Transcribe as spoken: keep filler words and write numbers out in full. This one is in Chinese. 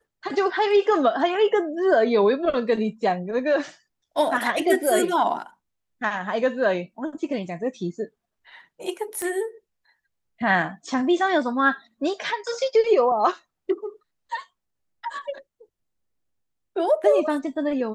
他就还有一个门，还有一个字而已，我又不能跟你讲那个。哦，他一个字而已啊，哈，还一个字而已，忘记跟你讲这个提示。一个字，哈，墙壁上有什么啊？你一看出去就有啊。在你房间真的有，